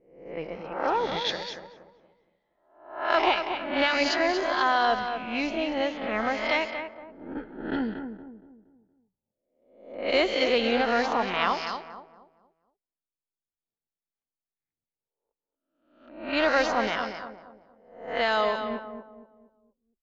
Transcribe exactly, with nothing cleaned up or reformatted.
Okay, now in terms of using this camera stick, this is a universal mount. Universal mount. So